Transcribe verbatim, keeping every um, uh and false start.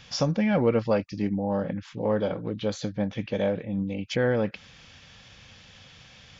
Something I would have liked to do more in Florida would just have been to get out in nature. Like